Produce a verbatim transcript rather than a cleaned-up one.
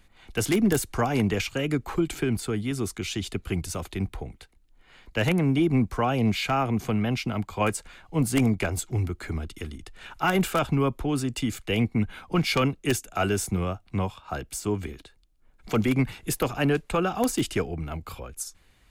Das Leben des Brian, der schräge Kultfilm zur Jesusgeschichte, bringt es auf den Punkt. Da hängen neben Brian Scharen von Menschen am Kreuz und singen ganz unbekümmert ihr Lied. Einfach nur positiv denken und schon ist alles nur noch halb so wild. Von wegen ist doch eine tolle Aussicht hier oben am Kreuz.